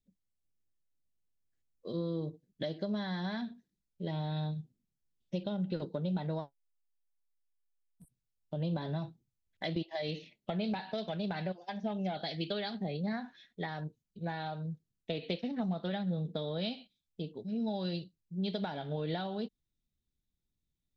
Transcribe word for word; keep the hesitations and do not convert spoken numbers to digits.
Ừ, đấy cơ mà á, là thế còn kiểu có nên bán đồ, có nên bán không? Tại vì thấy có nên bạn tôi có nên bán đồ ăn không nhờ, tại vì tôi đang thấy nhá, là là cái cái khách hàng mà tôi đang hướng tới ấy, thì cũng ngồi như tôi bảo là ngồi lâu ấy,